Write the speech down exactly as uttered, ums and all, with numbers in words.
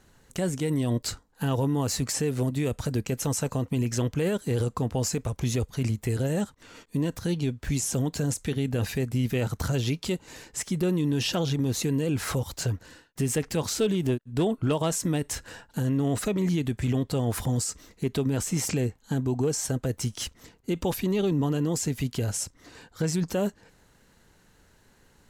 Case gagnante. Un roman à succès vendu à près de quatre cent cinquante mille exemplaires et récompensé par plusieurs prix littéraires. Une intrigue puissante inspirée d'un fait divers tragique, ce qui donne une charge émotionnelle forte. Des acteurs solides, dont Laura Smet, un nom familier depuis longtemps en France, et Thomas Sisley, un beau gosse sympathique. Et pour finir, une bande-annonce efficace. Résultat,